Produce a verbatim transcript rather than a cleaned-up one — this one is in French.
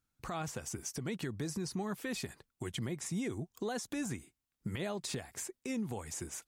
Processes to make your business more efficient, which makes you less busy. Mail checks, invoices,